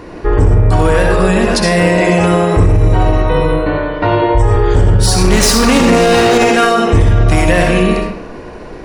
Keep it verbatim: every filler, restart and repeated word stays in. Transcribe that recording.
खोया खोया चैना सुने सुने नैना तेरा ही